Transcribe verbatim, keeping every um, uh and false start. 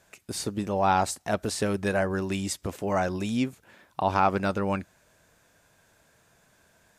This will be the last episode that I release before I leave. I'll have another one